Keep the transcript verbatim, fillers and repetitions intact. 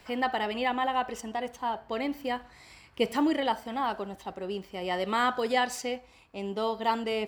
agenda para venir a Málaga a presentar esta ponencia que está muy relacionada con nuestra provincia y además apoyarse en dos grandes